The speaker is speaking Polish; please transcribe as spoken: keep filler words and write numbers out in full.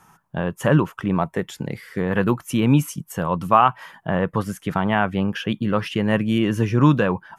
celów klimatycznych, redukcji emisji C O dwa, pozyskiwania większej ilości energii ze źródeł